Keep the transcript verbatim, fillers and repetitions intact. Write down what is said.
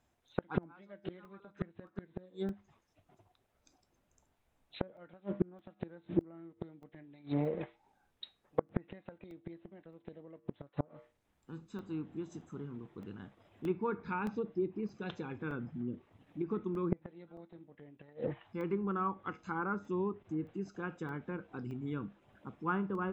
Sir company का date भी तो फिर से फिर से ये सर अठारह सौ नौ सर तेरह सौ कोई इम्पोर्टेंट नहीं है, बट पिछले साल के यूपीएससी में अठारह सौ तेरह वाला पूछा था। अच्छा तो यूपीएससी थोड़ी हम लोग को देना है। लिखो अठारह सौ तैंतीस का चार्टर अधिनियम, लिखो तुम लोग। सर ये बहुत इम्पोर्टेंट है। हेडिंग बनाओ अठारह सौ तैंतीस का चार्टर अधिनियम। अब पॉइंट वाइज